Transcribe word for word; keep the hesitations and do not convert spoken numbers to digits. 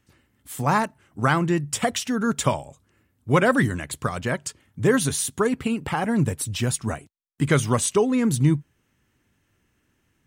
Flat, rounded, textured, or tall, whatever your next project, there's a spray paint pattern that's just right. Because Rust-Oleum's new